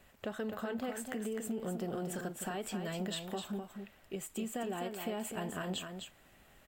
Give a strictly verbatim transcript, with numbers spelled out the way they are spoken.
Doch im Kontext gelesen und in unsere Zeit hineingesprochen ist dieser Leitvers ein Anspruch